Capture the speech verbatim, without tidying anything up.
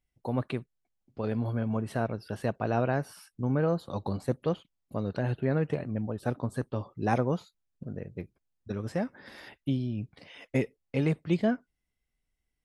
cómo es que podemos memorizar, ya sea palabras, números o conceptos, cuando estás estudiando y te- memorizar conceptos largos de, de- de lo que sea. Y eh, él explica